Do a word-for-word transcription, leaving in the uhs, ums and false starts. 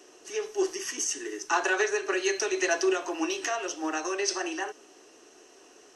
Tiempos difíciles. A través del proyecto Literatura Comunica, los moradores van hilando